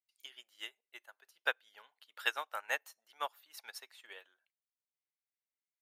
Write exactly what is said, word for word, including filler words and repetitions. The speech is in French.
Iridier est un petit papillon qui présente un net dimorphisme sexuel.